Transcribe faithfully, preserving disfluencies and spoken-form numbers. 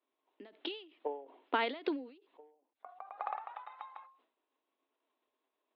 नक्की? हो. पाहिलाय तू मूवी?